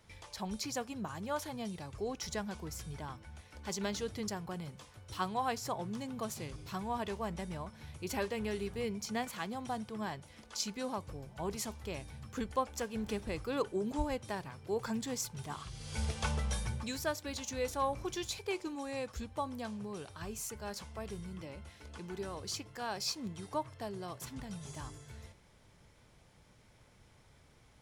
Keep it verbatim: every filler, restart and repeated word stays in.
정치적인 마녀 사냥이라고 주장하고 있습니다. 하지만 쇼튼 장관은 방어할 수 없는 것을 방어하려고 한다며 이 자유당 연립은 지난 사 년 반 동안 집요하고 어리석게 불법적인 계획을 옹호했다라고 강조했습니다. 뉴사우스웨일즈주에서 호주 최대 규모의 불법 약물 아이스가 적발됐는데 무려 시가 십육억 달러 상당입니다.